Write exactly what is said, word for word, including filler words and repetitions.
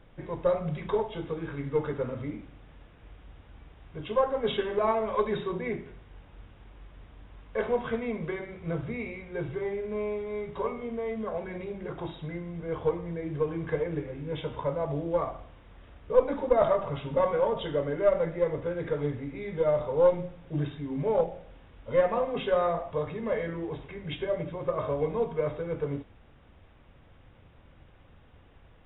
את אותן בדיקות שצריך לבדוק את הנביא. ותשובה גם לשאלה מאוד יסודית, איך מבחינים בין נביא לבין כל מיני מעוננים לקוסמים וכל מיני דברים כאלה? האם יש הבחנה ברורה? ועוד נקודה אחת חשובה מאוד, שגם אליה נגיע בפרק הרביעי והאחרון ובסיומו. הרי אמרנו שהפרקים האלו עוסקים בשתי המצוות האחרונות בעשרת המצוות.